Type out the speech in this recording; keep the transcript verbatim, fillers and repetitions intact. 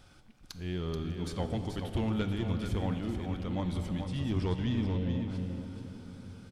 Et euh, donc c'est des rencontres qu'on fait tout au long de l'année dans différents lieux, notamment à Maison Fumetti. Et aujourd'hui, on,